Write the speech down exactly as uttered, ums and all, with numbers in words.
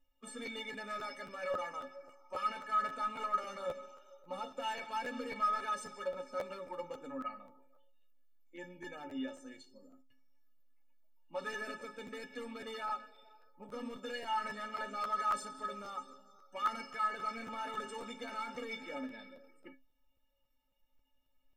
മുസ്ലിം ലീഗിന്റെ നേതാക്കന്മാരോടാണ്, പാണക്കാട് തങ്ങളോടാണ്, മഹത്തായ പാരമ്പര്യം അവകാശപ്പെടുന്ന തങ്ങൾ കുടുംബത്തിനോടാണ്. എന്തിനാണ് ഈ അസഹിഷ്ണുത? മതേതരത്വത്തിന്റെ ഏറ്റവും വലിയ മുഖമുദ്രയാണ് ഞങ്ങളെന്ന് അവകാശപ്പെടുന്ന പാണക്കാട് തങ്ങന്മാരോട് ചോദിക്കാൻ ആഗ്രഹിക്കുകയാണ് ഞാൻ.